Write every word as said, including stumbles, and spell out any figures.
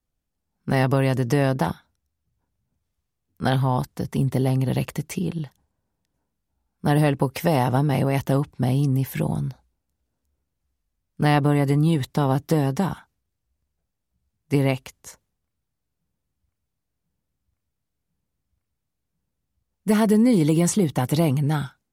När jag började döda. När hatet inte längre räckte till. När det höll på att kväva mig och äta upp mig inifrån. När jag började njuta av att döda. Direkt. Det hade nyligen slutat regna